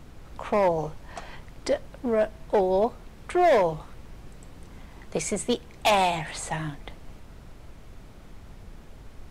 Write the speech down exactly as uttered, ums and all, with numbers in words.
crawl, d r or draw. This is the air sound.